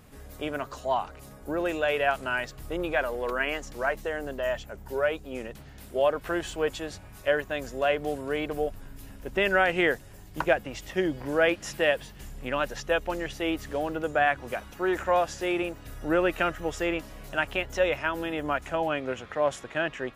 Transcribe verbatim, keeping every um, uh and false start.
even a clock. Really laid out nice. Then you got a Lowrance right there in the dash, a great unit. Waterproof switches, everything's labeled, readable. But then right here, you got these two great steps. You don't have to step on your seats, go into the back. We got three across seating, really comfortable seating. And I can't tell you how many of my co-anglers across the country